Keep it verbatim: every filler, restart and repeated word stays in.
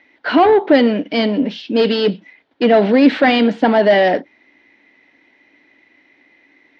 cope and, and maybe, you know, reframe some of the